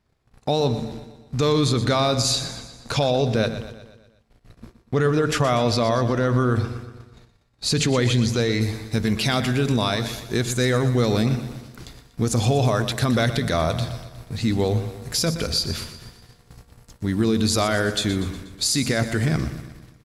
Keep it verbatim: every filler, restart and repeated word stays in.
all of those of God's called, that whatever their trials are, whatever situations they have encountered in life, if they are willing with a whole heart to come back to God, that He will accept us if we really desire to seek after Him.